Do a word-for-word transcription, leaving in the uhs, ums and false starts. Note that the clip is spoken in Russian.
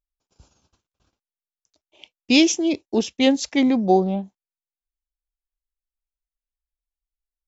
песни успенской любови